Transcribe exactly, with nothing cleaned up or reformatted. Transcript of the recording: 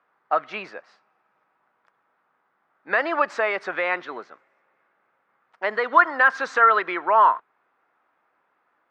of Jesus. Many would say it's evangelism, and they wouldn't necessarily be wrong.